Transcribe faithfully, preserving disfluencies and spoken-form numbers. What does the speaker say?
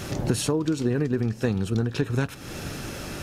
The soldiers are the only living things within a click of that